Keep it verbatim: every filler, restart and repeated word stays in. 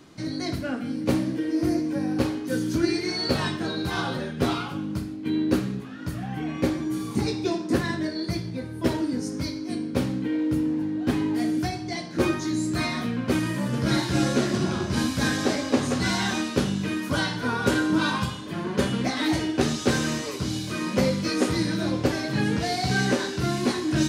Just treat it like a lollipop. Take your time and lick it before you stick it, and make that coochie snap, crackle and pop. You gotta make it snap, crackle and pop. Hey, make it feel the way it's made.